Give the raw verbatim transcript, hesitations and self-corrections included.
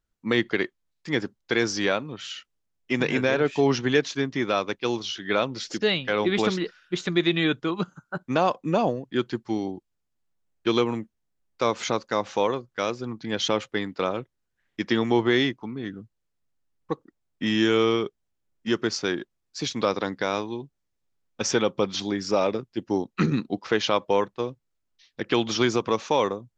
meio que tinha tipo treze anos. Ainda, Meu ainda era Deus. com os bilhetes de identidade, aqueles grandes, tipo, que Sim, eram e viste um, pelas... vi- viste um vídeo no YouTube? Não, não, eu tipo, eu lembro-me que estava fechado cá fora de casa, não tinha chaves para entrar e tinha o meu B I comigo. E, eh, e eu pensei, se isto não está trancado, a cena para deslizar, tipo, o que fecha a porta, aquilo desliza para fora.